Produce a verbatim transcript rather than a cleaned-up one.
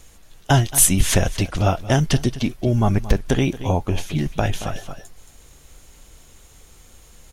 Als sie fertig war, erntete die Oma mit der Drehorgel viel Beifall.